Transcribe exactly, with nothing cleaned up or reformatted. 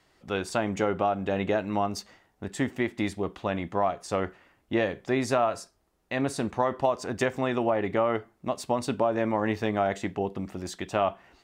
the same Joe Bart and Danny Gatton ones. The two fifties were plenty bright. So yeah, these are Emerson Pro Pots are definitely the way to go. Not sponsored by them or anything. I actually bought them for this guitar.